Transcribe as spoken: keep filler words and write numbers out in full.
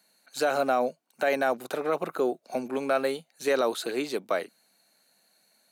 जाहोनाव दायना बुथारग्राफोरखौ हमग्लुंनानै जेलाव सोहैजोब्बाय।